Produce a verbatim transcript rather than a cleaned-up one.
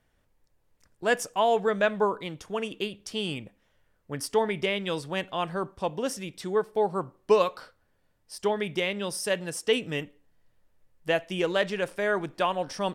Let's all remember in twenty eighteen when Stormy Daniels went on her publicity tour for her book. Stormy Daniels said in a statement that the alleged affair with Donald Trump